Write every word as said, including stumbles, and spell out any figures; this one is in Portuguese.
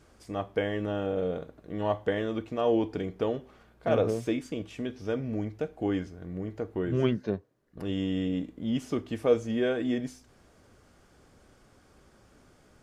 na perna, em uma perna do que na outra. Então, cara, uhum. seis centímetros é muita coisa, é muita coisa. Muita. E isso que fazia, e eles